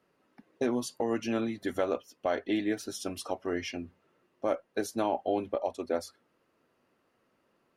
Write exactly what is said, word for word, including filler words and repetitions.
It was originally developed by Alia Systems Corporation, but is now owned by Autodesk.